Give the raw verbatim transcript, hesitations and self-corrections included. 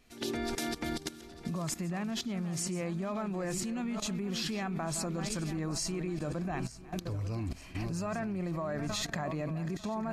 Gosti današnje emisije Jovan Vujasinović, bivši ambasador Srbije u Siriji. Dobar dan. Dobar dan. Zoran Milivojević, karijerni diplomat